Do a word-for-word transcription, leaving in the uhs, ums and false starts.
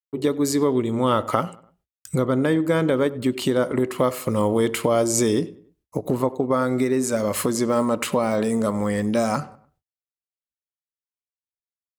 bujjaguzibwa buli mwaka nga bannayuganda bajjukira lwe twafuna obwetwaze okuva ku Bangereza abafuzi b'amatwale nga mwenda